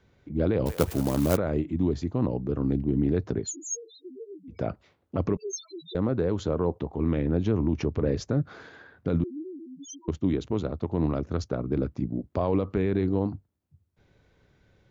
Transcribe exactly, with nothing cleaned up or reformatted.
Galeotta fu Mamma Rai, i due si conobbero nel duemilatré su Verità. A proposito di Amadeus, ha rotto col manager Lucio Presta, dal duemilaundici costui è sposato con un'altra star della tivù, Paola Perego.